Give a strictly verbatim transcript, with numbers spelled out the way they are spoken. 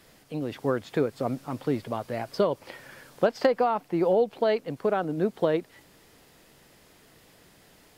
English words to it, so I'm, I'm pleased about that. So let's take off the old plate and put on the new plate.